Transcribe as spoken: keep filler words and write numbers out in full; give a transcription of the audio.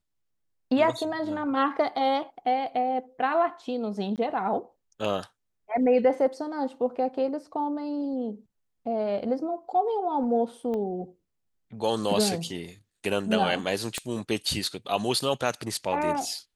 E aqui Nossa, na Dinamarca é, é, é para latinos em geral, ah, é meio decepcionante, porque aqui eles comem, é, eles não comem um almoço igual o nosso grande, aqui, grandão, é não. mais um tipo um petisco. Almoço não é o prato principal É, deles.